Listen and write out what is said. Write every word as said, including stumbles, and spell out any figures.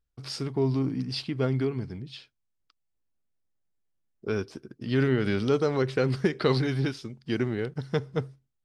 Atasırık olduğu ilişkiyi ben görmedim hiç. Evet, yürümüyor diyorsun. Zaten bak sen de kabul ediyorsun. Yürümüyor.